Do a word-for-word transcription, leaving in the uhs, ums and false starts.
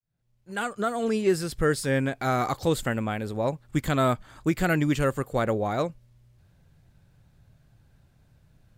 Not not only is this person uh, a close friend of mine as well. We kind of we kind of knew each other for quite a while.